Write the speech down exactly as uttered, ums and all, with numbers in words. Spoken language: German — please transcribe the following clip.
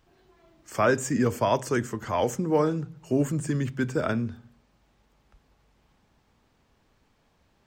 Falls Sie Ihr Fahrzeug verkaufen wollen, rufen Sie mich bitte an.